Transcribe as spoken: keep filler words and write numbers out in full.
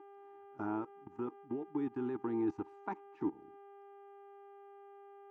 uh, that what we're delivering is a factual